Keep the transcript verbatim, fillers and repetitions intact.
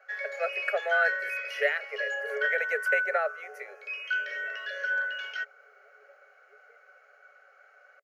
Fucking come on, just jacking it, because we're gonna get taken off YouTube.